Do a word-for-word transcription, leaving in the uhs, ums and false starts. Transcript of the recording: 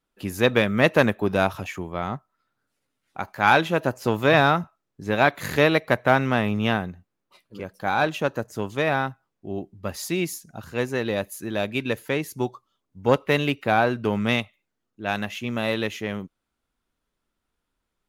כי זה באמת הנקודה החשובה, הקהל שאתה צובע זה רק חלק קטן מהעניין, כי הקהל שאתה צובע הוא בסיס אחרי זה להצ... להגיד לפייסבוק, בוא תן לי קהל דומה לאנשים האלה שהם